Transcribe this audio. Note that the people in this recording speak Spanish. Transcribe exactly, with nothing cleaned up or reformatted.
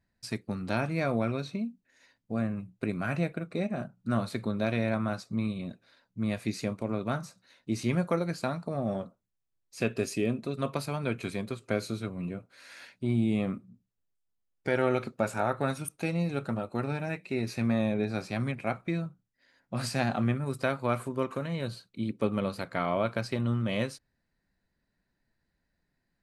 secundaria o algo así, o en primaria creo que era. No, secundaria era más mi, mi afición por los Vans. Y sí me acuerdo que estaban como setecientos, no pasaban de ochocientos pesos según yo. Y pero lo que pasaba con esos tenis, lo que me acuerdo era de que se me deshacían muy rápido. O sea, a mí me gustaba jugar fútbol con ellos y pues me los acababa casi en un mes.